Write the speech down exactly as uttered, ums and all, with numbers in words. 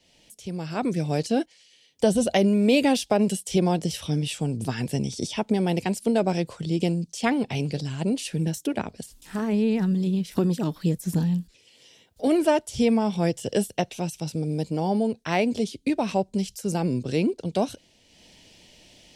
Das Thema haben wir heute. Das ist ein mega spannendes Thema und ich freue mich schon wahnsinnig. Ich habe mir meine ganz wunderbare Kollegin Tiang eingeladen. Schön, dass du da bist. Hi Amelie, ich freue mich auch, hier zu sein. Unser Thema heute ist etwas, was man mit Normung eigentlich überhaupt nicht zusammenbringt. Und doch